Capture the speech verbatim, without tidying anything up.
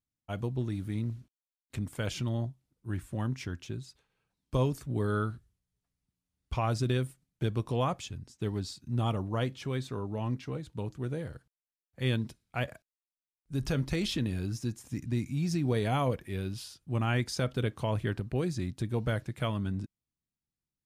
Bible-believing, confessional Reformed churches. Both were positive biblical options. There was not a right choice or a wrong choice. Both were there. And I, the temptation is, it's the, the easy way out is, when I accepted a call here to Boise to go back to Kellerman